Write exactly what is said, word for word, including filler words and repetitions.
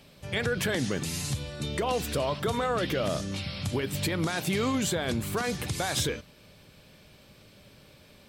Entertainment. Golf Talk America with Tim Matthews and Frank Bassett.